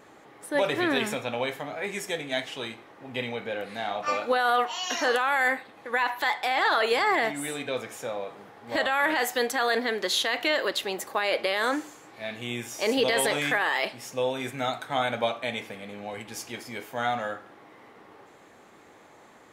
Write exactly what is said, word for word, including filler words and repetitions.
Like, but if hmm. he takes something away from it, he's getting actually getting way better now. But well, Hadar, Raphael, yes. He really does excel. At Hadar has been telling him to shuck it, which means quiet down. And he's and he slowly, doesn't cry. He slowly is not crying about anything anymore. He just gives you a frown or